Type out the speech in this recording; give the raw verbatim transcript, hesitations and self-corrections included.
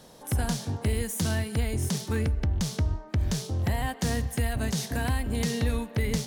Из своей судьбы эта девочка не любит.